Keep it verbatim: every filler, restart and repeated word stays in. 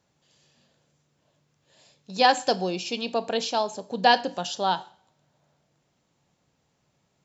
я с тобой еще не попрощался куда ты пошла